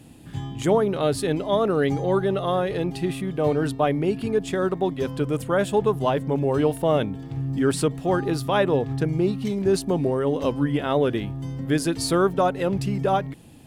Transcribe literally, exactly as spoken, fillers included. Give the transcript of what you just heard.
Join us in honoring organ, eye, and tissue donors by making a charitable gift to the Threshold of Life Memorial Fund. Your support is vital to making this memorial a reality. Visit serve dot m t dot gov